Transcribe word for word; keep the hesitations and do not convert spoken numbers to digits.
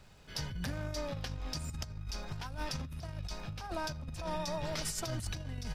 Girls, I like them fat, I like them tall, some skinny,